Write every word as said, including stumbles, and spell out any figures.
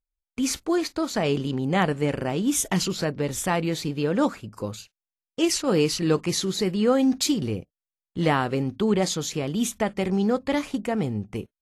dispuestos a eliminar de raíz a sus adversarios ideológicos. Eso es lo que sucedió en Chile. La aventura socialista terminó trágicamente.